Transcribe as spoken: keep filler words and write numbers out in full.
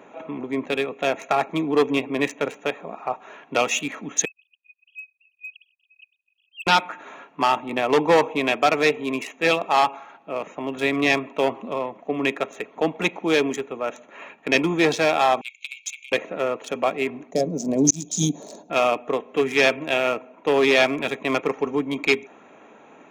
Mluvím tedy o té státní úrovni, ministerstvech a dalších ústředních. Jinak má jiné logo, jiné barvy, jiný styl a samozřejmě to komunikaci komplikuje, může to vést k nedůvěře a třeba i ke zneužití, protože to je, řekněme, pro podvodníky